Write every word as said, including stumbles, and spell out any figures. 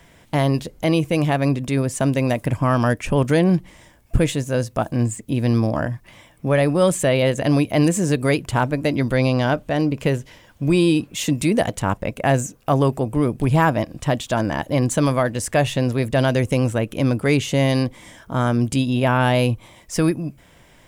And anything having to do with something that could harm our children pushes those buttons even more. What I will say is, and we, and this is a great topic that you're bringing up, Ben, because we should do that topic as a local group. We haven't touched on that. In some of our discussions, we've done other things like immigration, um, D E I. So we,